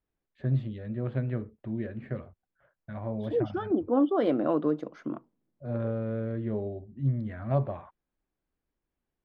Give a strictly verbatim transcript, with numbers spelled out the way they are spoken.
申请研究生就读研去了。然后我想着，所以说你工作也没有多久是吗？呃，有一年了吧。